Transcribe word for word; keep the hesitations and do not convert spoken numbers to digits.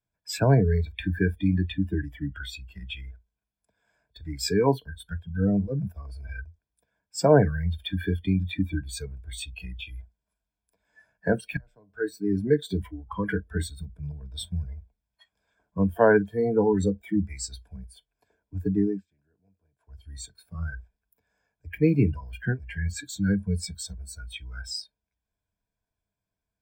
Selling range of two fifteen to two thirty-three per C K G. Today's sales are expected to be around eleven thousand head. Selling range of two fifteen to two thirty-seven per C K G. Hemp's cash hog price today is mixed and forward contract prices open lower this morning. On Friday, the Canadian dollar is up three basis points, with the daily exchange rate one point four three six five. The Canadian dollar is currently trading at sixty-nine point six seven cents U S.